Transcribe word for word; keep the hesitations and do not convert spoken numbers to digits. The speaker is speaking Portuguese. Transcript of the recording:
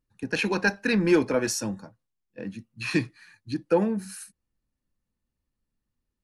que até chegou até a tremer o travessão, cara. É, de, de, de tão